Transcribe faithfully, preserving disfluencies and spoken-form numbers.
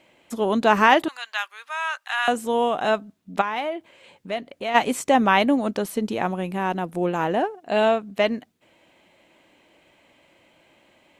unsere Unterhaltungen darüber, also, äh, weil wenn er ist der Meinung, und das sind die Amerikaner wohl alle, äh, wenn